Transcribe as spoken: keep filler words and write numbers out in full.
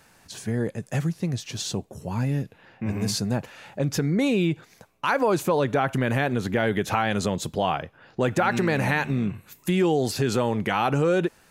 It's very, everything is just so quiet and mm-hmm. this and that. And to me, I've always felt like Doctor Manhattan is a guy who gets high on his own supply. Like Doctor Mm. Manhattan feels his own godhood.